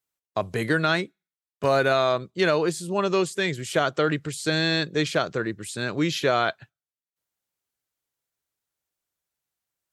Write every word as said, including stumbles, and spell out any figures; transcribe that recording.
a bigger night. But, um, you know, this is one of those things. We shot thirty percent. They shot thirty percent. We shot